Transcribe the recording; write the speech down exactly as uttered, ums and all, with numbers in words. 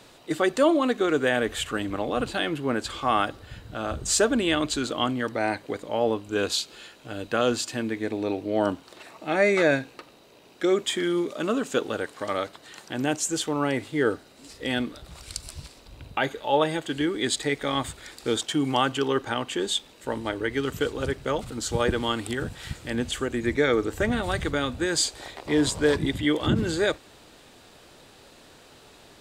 If I don't want to go to that extreme, and a lot of times when it's hot, uh, seventy ounces on your back with all of this uh, does tend to get a little warm. I uh, go to another Fitletic product, and that's this one right here. And I, all I have to do is take off those two modular pouches from my regular Fitletic belt and slide them on here, and it's ready to go. The thing I like about this is that if you unzip